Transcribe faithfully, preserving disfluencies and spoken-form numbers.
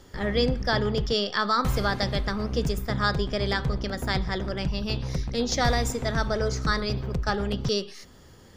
Rind colony के आवाम से वादा करता हूं कि जिस तरह दीगर इलाकों के मसाइल हल हो रहे हैं, इंशाअल्लाह इसी तरह बलोच खान रिंद कॉलोनी के